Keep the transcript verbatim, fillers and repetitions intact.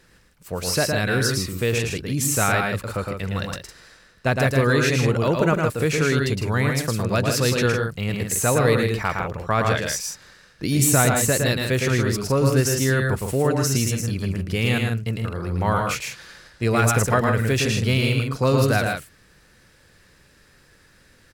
for set netters who fish the east side of Cook Inlet. That declaration would open up the fishery to grants from the legislature and accelerated capital projects. The east side set net fishery was closed this year before the season even began in early March. The Alaska Department of Fish and Game closed that